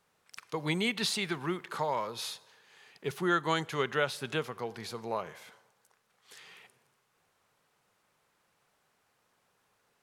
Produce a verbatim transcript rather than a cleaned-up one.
But we need to see the root cause if we are going to address the difficulties of life.